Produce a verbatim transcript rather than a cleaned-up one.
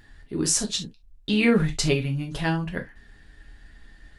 It was such an irritating encounter.